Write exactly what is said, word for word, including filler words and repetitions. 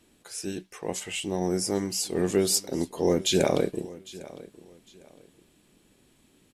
Professionalism, service and collegiality.